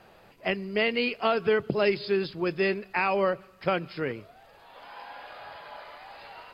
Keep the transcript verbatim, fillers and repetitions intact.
and many other places within our country.